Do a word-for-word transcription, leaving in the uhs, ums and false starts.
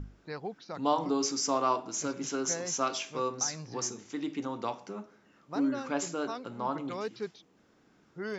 Among those who sought out the services of such firms was a Filipino doctor who requested anonymity.